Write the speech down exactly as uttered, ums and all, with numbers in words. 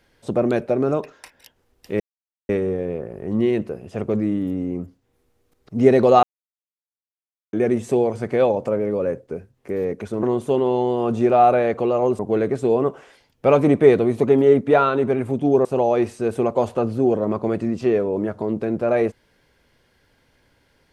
posso permettermelo e, e, e niente, cerco di, di regolare le risorse che ho, tra virgolette, che, che sono, non sono girare con la Rolls, sono quelle che sono. Però ti ripeto, visto che i miei piani per il futuro sono Rolls Royce sulla Costa Azzurra, ma come ti dicevo, mi accontenterei